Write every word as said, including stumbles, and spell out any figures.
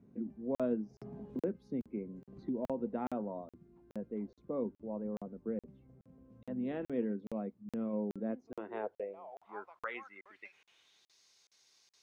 was lip-syncing to all the dialogue that they spoke while they were on the bridge. And the animators were like, no, that's not happening. You're crazy if you think